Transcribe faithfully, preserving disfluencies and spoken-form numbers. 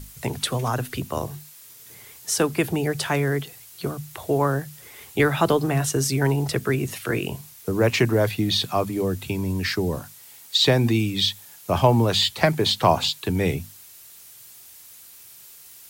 I think, to a lot of people. So give me your tired, your poor, your huddled masses yearning to breathe free. The wretched refuse of your teeming shore. Send these, the homeless tempest-tossed, to me.